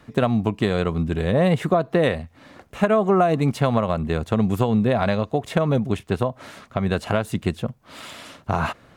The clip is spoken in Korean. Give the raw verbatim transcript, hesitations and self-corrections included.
한번 볼게요. 여러분들의 휴가 때 패러글라이딩 체험하러 간대요. 저는 무서운데 아내가 꼭 체험해보고 싶대서 갑니다. 잘할 수 있겠죠? 아,